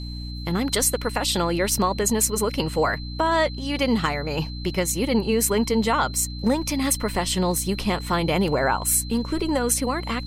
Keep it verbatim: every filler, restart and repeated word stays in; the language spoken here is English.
And I'm just the professional your small business was looking for. But you didn't hire me because you didn't use LinkedIn Jobs. LinkedIn has professionals you can't find anywhere else, including those who aren't active